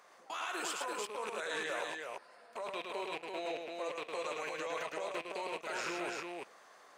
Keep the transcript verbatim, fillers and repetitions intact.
vários produtores aí, ó. Produtor do coco, produtor da mandioca, produtor do caju,